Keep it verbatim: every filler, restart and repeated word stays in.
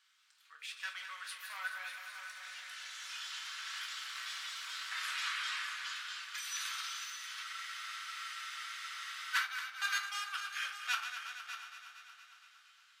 Works coming over too far, Greg.